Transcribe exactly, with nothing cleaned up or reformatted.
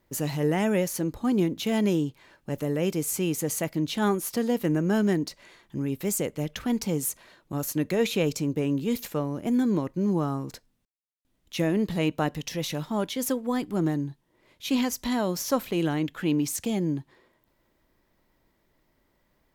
It's a hilarious and poignant journey where the ladies seize a second chance to live in the moment and revisit their twenties whilst negotiating being youthful in the modern world. Joan, played by Patricia Hodge, is a white woman. She has pale, softly lined, creamy skin.